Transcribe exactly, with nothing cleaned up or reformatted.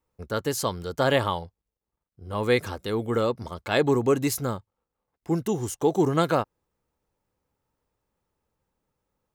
सांगता तें समजतां रे हांव. नवें खातें उगडप म्हाकाय बरोबर दिसना, पूण तूं हुस्को करूं नाका.